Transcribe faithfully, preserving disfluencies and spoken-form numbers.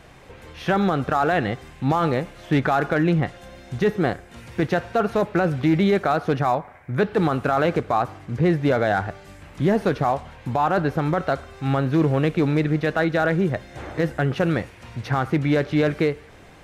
श्रम मंत्रालय ने मांगें स्वीकार कर ली हैं, जिसमें पचहत्तर सौ प्लस डीडीए का सुझाव वित्त मंत्रालय के पास भेज दिया गया है। यह सुझाव बारह दिसंबर तक मंजूर होने की उम्मीद भी जताई जा रही है। इस अनशन में झांसी बीएचईएल के